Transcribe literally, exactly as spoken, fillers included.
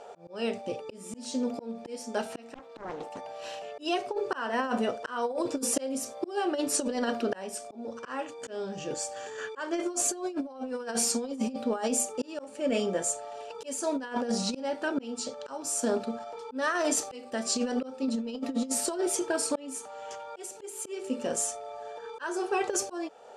muerte existe no contexto da fé católica e é comparável a outros seres puramente sobrenaturais como arcanjos. A devoção envolve orações, rituais e oferendas que são dadas diretamente ao santo na expectativa do atendimento de solicitações específicas. As ofertas podem